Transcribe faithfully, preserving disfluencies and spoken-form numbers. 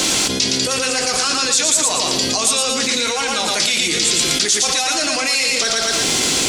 ته د ذکر خان باندې شوس کو او زه میټینګ روان نو تکیږي چې پته راځنه مړی